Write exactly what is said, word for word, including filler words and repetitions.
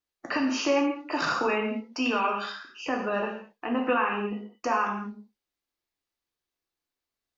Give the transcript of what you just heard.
Cynllun, cychwyn, diolch, llyfr, yn y blaen, dan.